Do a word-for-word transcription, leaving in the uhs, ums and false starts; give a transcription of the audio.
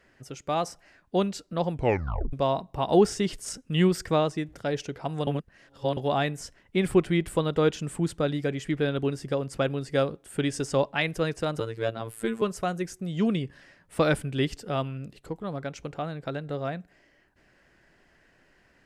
So Spaß. Und noch ein paar, ein paar, paar Aussichts-News quasi. Drei Stück haben wir noch. Round eins, Infotweet von der Deutschen Fußballliga. Die Spielpläne in der Bundesliga und zweiten Bundesliga für die Saison einundzwanzig zweiundzwanzig werden am fünfundzwanzigsten Juni veröffentlicht. Ähm, ich gucke noch mal ganz spontan in den Kalender rein.